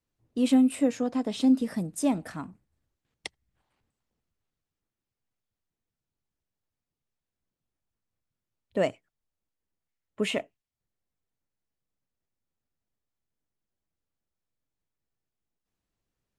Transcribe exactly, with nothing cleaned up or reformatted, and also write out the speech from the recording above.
医生却说他的身体很健康。对，不是，